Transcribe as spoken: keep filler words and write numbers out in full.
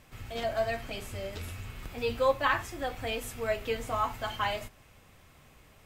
and you have other places, and you go back to the place where it gives off the highest